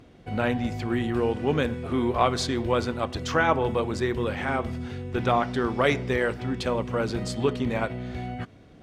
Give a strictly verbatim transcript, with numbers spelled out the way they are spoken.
ninety-three-year-old woman who obviously wasn't up to travel, but was able to have the doctor right there through telepresence looking at